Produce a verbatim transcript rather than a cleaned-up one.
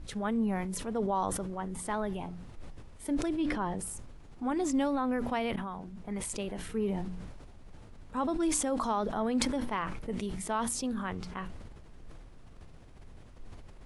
one yearns for the walls of one's cell again, simply because one is no longer quite at home in a state of freedom. Probably so called owing to the fact that the exhausting hunt after